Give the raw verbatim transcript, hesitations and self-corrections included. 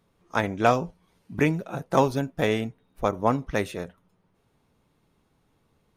And love brings a thousand pains for one pleasure.